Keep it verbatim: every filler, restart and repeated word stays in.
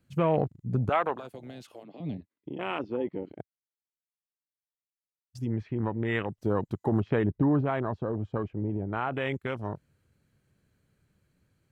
is wel, daardoor blijven ook mensen gewoon hangen. Ja, zeker. Die misschien wat meer op de, op de commerciële toer zijn als ze over social media nadenken. Van,